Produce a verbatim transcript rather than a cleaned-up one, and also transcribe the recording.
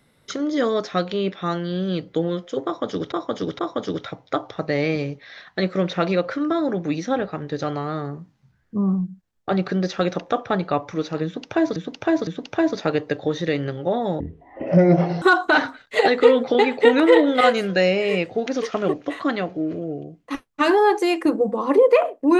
심지어 자기 방이 너무 좁아가지고, 타가지고, 타가지고 답답하대. 아니, 그럼 자기가 큰 방으로 뭐 이사를 가면 되잖아. 응. 아니, 근데 자기 답답하니까 앞으로 자기는 소파에서, 소파에서, 소파에서 자겠대, 거실에 있는 거. 아니, 그럼 거기 공용 공간인데, 거기서 자면 어떡하냐고. 당연하지. 그 뭐 말이 돼? 뭐야?